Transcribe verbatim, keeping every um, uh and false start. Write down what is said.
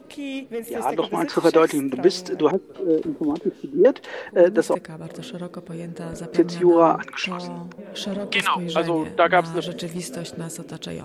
Ja, nochmal zur Verdeutlichung. Du bist, du hast äh, Informatik studiert, äh, das ist jetzt Jura angeschlossen. Genau, also da gab es eine